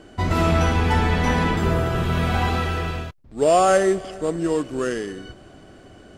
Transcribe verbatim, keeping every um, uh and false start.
Rise from your grave.